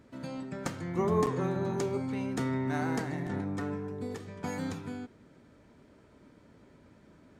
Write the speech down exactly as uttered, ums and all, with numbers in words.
grow up in mind.